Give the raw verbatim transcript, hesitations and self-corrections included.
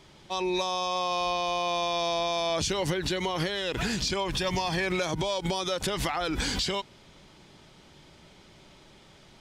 الله، شوف الجماهير، شوف جماهير الأحباب ماذا تفعل. شوف